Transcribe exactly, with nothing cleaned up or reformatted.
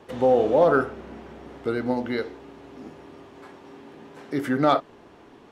boil water, but it won't get, if you're not